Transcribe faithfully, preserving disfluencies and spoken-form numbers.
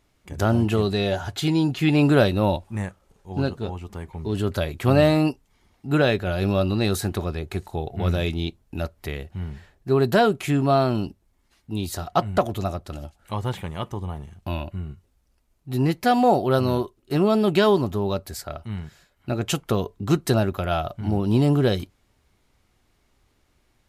壇上ではちにんきゅうにんぐらいの、ね、大所帯コンビ。大所帯。去年ぐらいから エムワン のね、予選とかで結構話題になって、うんうん、で、俺、ダウきゅうまんにさ、会ったことなかったのよ。うん、あ、確かに会ったことないね。うん。うん、で、ネタも、俺あの、うん、エムワン のギャオの動画ってさ、うん、なんかちょっとグッてなるから、うん、もうにねんぐらい